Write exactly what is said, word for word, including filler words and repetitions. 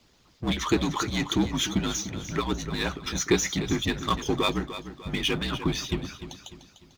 Wilfredo Prieto bouscule ainsi l'ordinaire jusqu'à ce qu'il devienne improbable, mais jamais impossible.